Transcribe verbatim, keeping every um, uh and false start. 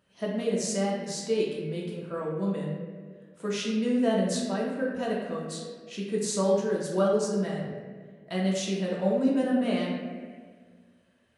had made a sad mistake in making her a woman, for she knew that in spite of her petticoats, she could soldier as well as the men, and if she had only been a man,